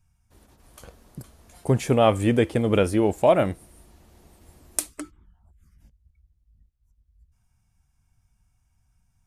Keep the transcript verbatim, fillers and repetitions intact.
Continuar a vida aqui no Brasil ou fora?